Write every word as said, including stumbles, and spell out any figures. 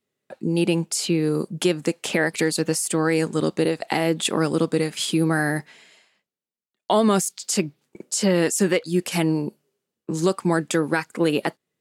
needing to give the characters or the story a little bit of edge or a little bit of humor, almost to to so that you can look more directly at